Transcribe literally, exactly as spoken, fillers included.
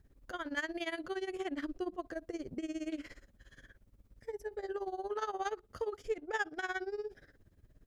ก่อนหน้าเนี้ยก็ยังเห็นทำตัวปกติดี ใครจะไปรู้ล่ะว่าเขาคิดแบบนั้น